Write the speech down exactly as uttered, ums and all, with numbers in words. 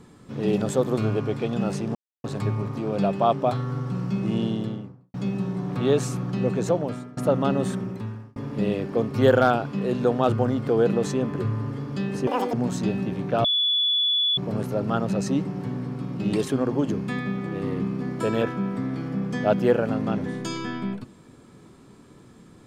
Eh, nosotros desde pequeños nacimos en el cultivo de la papa y, y es lo que somos. Estas manos eh, con tierra es lo más bonito verlo siempre. Siempre hemos identificado con nuestras manos así y es un orgullo eh, tener la tierra en las manos.